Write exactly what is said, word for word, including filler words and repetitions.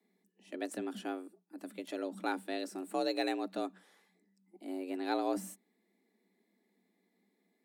שבעצם עכשיו התפקיד שלו הוחלף, והריסון פורד יגלם אותו. גנרל רוס